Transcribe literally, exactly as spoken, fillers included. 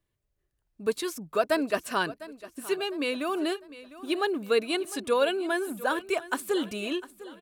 بہٕ چھس گۄتن گژھان ز مےٚ میلیوو نہٕ یمن ؤرین سٹورن منٛز زانٛہہ تہ اصل ڈیل۔